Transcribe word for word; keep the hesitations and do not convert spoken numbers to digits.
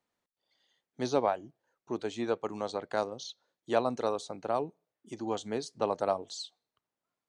Més avall, protegida per unes arcades, hi ha l'entrada central i dues més de laterals.